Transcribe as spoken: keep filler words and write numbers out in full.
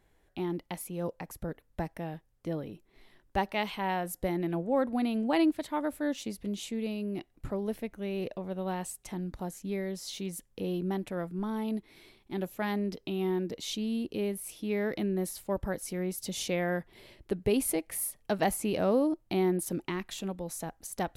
and S E O expert Becca Dilley. Becca has been an award-winning wedding photographer. She's been shooting prolifically over the last ten plus years. She's a mentor of mine and a friend, and she is here in this four-part series to share the basics of S E O and some actionable steps